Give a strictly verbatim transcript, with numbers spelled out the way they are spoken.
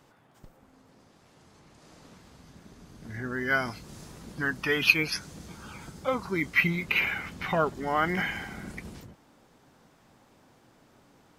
Here we go. Nerdacious Oakley Peak, Part one.